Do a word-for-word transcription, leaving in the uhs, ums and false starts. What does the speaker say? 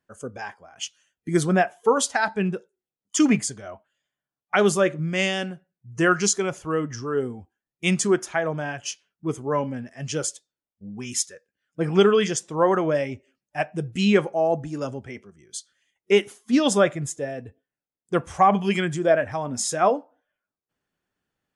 or for Backlash. Because when that first happened two weeks ago, I was like, man, they're just going to throw Drew into a title match with Roman and just waste it. Like literally just throw it away at the B of all B-level pay-per-views. It feels like instead they're probably going to do that at Hell in a Cell.